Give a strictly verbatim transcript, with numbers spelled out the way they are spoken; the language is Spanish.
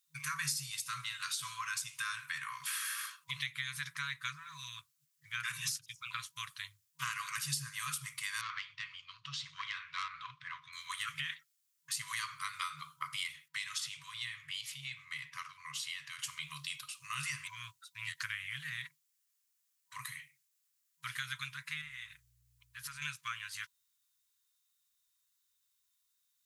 Tal vez sí están bien las horas y tal, pero... ¿Y te quedas cerca de casa o gracias al transporte? Claro, gracias a Dios me queda veinte minutos si voy andando, pero como voy a pie, si voy andando a pie, pero si voy en bici me tardo unos siete, ocho minutitos, unos diez minutos. Oh, increíble, ¿eh? ¿Por qué? Porque haz de cuenta que estás en España, ¿cierto?